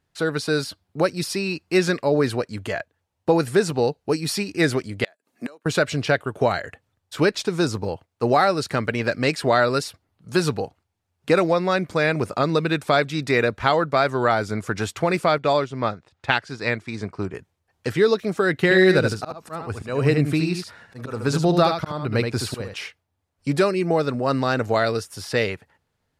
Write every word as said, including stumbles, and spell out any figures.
services, what you see isn't always what you get. But with Visible, what you see is what you get. No perception check required. Switch to Visible, the wireless company that makes wireless visible. Get a one-line plan with unlimited five G data powered by Verizon for just twenty-five dollars a month, taxes and fees included. If you're looking for a carrier that is upfront with no hidden fees, then go to visible dot com to make the switch. You don't need more than one line of wireless to save.